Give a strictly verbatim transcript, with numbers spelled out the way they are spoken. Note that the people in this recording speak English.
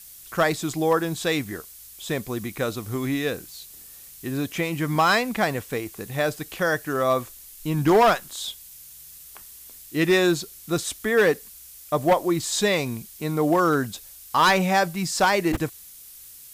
Christ is Lord and Savior simply because of who he is. It is a change of mind kind of faith that has the character of endurance. It is the spirit of what we sing in the words, I have decided to